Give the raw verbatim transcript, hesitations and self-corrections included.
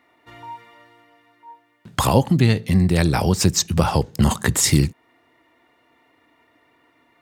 Brauchen wir in der Lausitz überhaupt noch gezielt